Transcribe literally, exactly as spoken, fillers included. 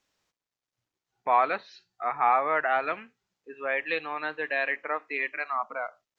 Paulus, a Harvard alum, is widely known as the director of theatre and opera.